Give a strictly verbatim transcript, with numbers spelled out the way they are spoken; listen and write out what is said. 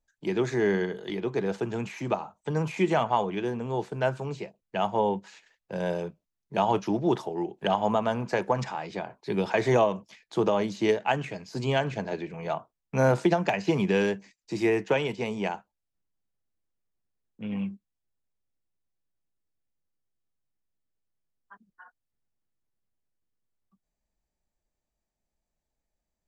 也都是也都给它分成区吧，分成区这样的话，我觉得能够分担风险，然后呃，然后逐步投入，然后慢慢再观察一下，这个还是要做到一些安全，资金安全才最重要。那非常感谢你的这些专业建议啊。嗯。